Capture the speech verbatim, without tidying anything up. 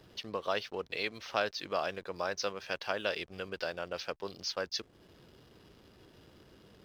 Im Bereich wurden ebenfalls über eine gemeinsame Verteilerebene miteinander verbunden zwei